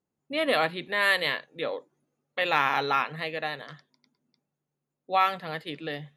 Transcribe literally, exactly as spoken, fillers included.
เนี่ยเดี๋ยวอาทิตย์หน้าเนี่ย เดี๋ยวไปลาร้านให้ก็ได้นะ ว่างทั้งอาทิตย์เลย